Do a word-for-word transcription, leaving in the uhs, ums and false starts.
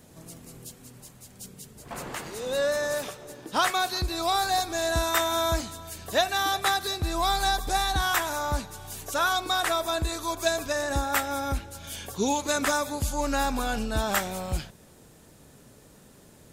Amadindi wale mera, ena amadindi wale pera, sama dobandi kubembera, kubemba kufuna mwana.